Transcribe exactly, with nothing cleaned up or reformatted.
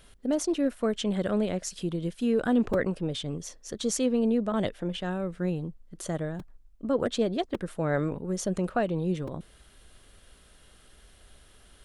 The messenger of fortune had only executed a few unimportant commissions, such as saving a new bonnet from a shower of rain, et cetera, but what she had yet to perform was something quite unusual.